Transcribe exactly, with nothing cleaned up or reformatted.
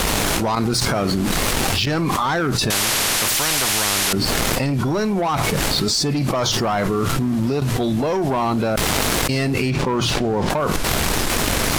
Rhonda's cousin, Jim Ireton, a friend of Rhonda's, and Glenn Watkins, a city bus driver who lived below Rhonda in a first-floor apartment.